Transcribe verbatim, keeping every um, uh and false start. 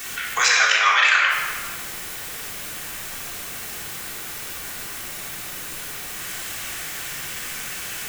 Pues en Latinoamérica no.